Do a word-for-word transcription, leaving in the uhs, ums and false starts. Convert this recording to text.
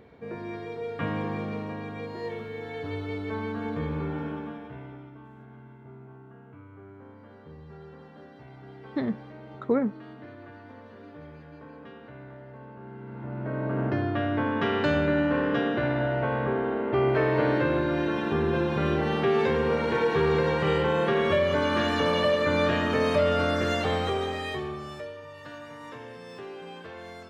Hm, cool.